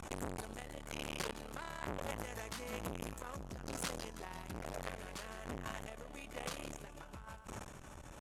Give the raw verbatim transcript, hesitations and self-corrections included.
The melody in my head that I can't keep out. I'm singing like na na na na every day. It's like my